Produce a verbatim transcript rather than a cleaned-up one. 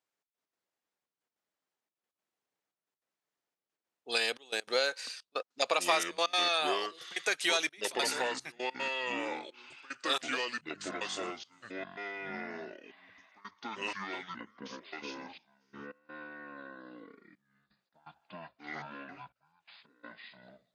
Lembro, lembro. É, dá pra fazer lembro, uma, lembro, um pentakill ali bem dá fácil. Dá pra fazer uma, um pentakill ali bem fácil. Um pentakill ali bem fácil.